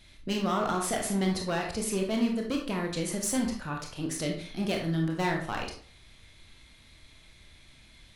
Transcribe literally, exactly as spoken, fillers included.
Meanwhile, I'll set some men to work to see if any of the big garages have sent a car to Kingston and get the number verified.